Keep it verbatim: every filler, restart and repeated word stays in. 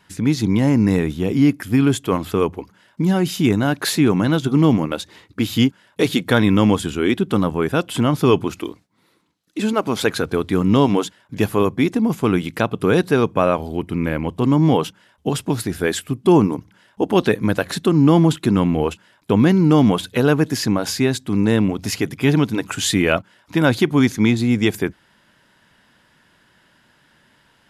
Θυμίζει μια ενέργεια ή εκδήλωση του ανθρώπου. Μια αρχή, ένα αξίωμα, ένας γνώμονας. Π.χ. έχει κάνει νόμο στη ζωή του το να βοηθά τους συνανθρώπους του. Ίσως να προσέξατε ότι ο νόμος διαφοροποιείται μορφολογικά από το έτερο παράγωγο του νέμου, το νομός, ως προς τη θέση του τόνου. Οπότε, μεταξύ των νόμος και νομός, το μεν νόμος έλαβε τη σημασία του νέμου, τις σχετικές με την εξουσία, την αρχή που ρυθμίζει η διευθετή.